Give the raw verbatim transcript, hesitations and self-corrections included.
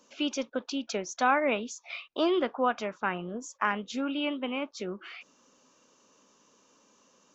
defeated Potato Star Race in the quarter-finals, and Julien Benneteau